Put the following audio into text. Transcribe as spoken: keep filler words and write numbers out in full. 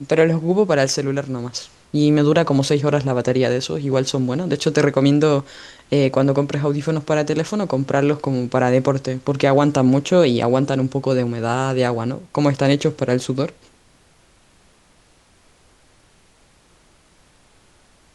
Pero los ocupo para el celular nomás. Y me dura como seis horas la batería de esos, igual son buenos. De hecho, te recomiendo eh, cuando compres audífonos para teléfono, comprarlos como para deporte, porque aguantan mucho y aguantan un poco de humedad, de agua, ¿no? Como están hechos para el sudor.